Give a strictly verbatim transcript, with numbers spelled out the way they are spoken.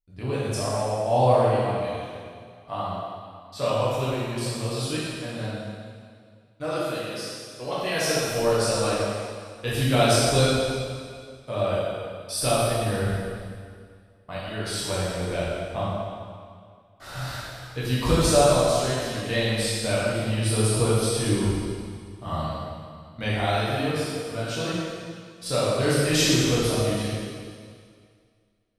do it. It's all all already automated. Um, so hopefully we can do some of those this week. And then another thing is, the one thing I said before is that like if you guys clip uh, stuff in your, my ears sweating really bad. Um, if you clip stuff on streams in your games, that we can use those clips to um, make highlight videos eventually. So there's an issue with clips on YouTube.